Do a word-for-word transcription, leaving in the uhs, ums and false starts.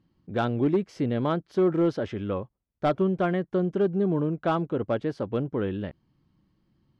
गांगुलीक सिनेमांत चड रस आशिल्लो, तातूंत ताणें तंत्रज्ञ म्हणून काम करपाचें सपन पळयल्लें.